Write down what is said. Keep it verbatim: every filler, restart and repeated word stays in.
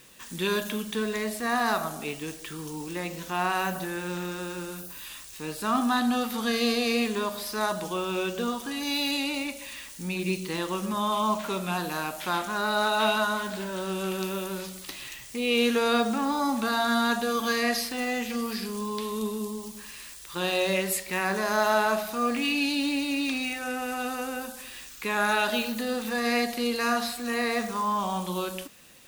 de toutes les armes et de tous les grades, faisant manœuvrer leurs sabres dorés, militairement comme à la parade. Et le bambin adorait ses joujoux, presque à la folie, car il devait hélas les vendre